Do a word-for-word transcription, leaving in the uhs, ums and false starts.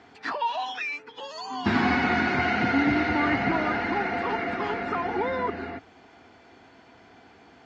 Calling all! Oh my God! Come, come, come, Saul!